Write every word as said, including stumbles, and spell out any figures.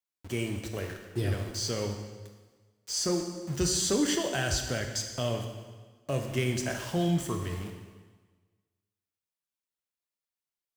game player, yeah. you know. So, so the social aspect of of games at home for me